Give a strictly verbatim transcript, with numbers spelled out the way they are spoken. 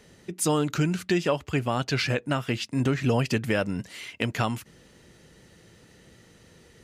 sollen künftig auch private Chatnachrichten durchleuchtet werden. Im Kampf